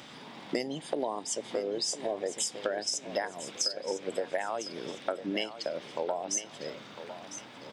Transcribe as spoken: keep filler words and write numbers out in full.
Many philosophers have expressed doubts over the value of meta-philosophy.